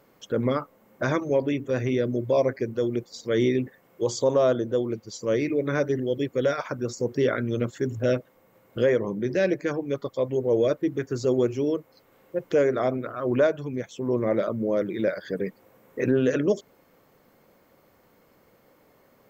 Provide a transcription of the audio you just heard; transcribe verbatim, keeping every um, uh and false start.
مجتمع أهم وظيفة هي مباركة دولة إسرائيل والصلاة لدولة إسرائيل، وأن هذه الوظيفة لا أحد يستطيع أن ينفذها غيرهم. لذلك هم يتقاضون رواتب، يتزوجون، حتى عن أولادهم يحصلون على أموال إلى آخره. النقطة